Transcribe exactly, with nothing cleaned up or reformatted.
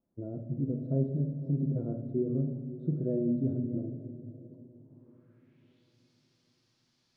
Glatt und überzeichnet sind die Charaktere, zu grell die Handlung.